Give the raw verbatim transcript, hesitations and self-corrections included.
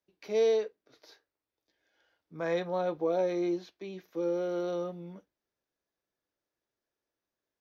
kept. May my ways be firm.